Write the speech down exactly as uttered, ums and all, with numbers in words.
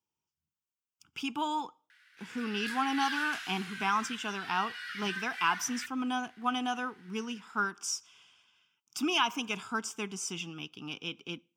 people who need one another and who balance each other out, like their absence from another, one another really hurts. To me, I think it hurts their decision making. It, it it